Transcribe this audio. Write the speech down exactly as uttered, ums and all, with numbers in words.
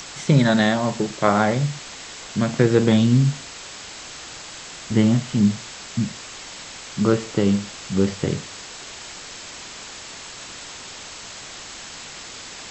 ensina, né? O pai, uma coisa bem, bem assim. Gostei, gostei.